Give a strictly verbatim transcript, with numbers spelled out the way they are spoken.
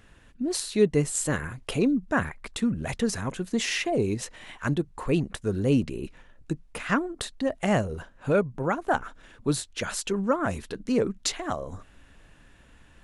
Monsieur Dessein came back to let us out of the chaise, and acquaint the lady the Count de L, her brother, was just arrived at the hotel.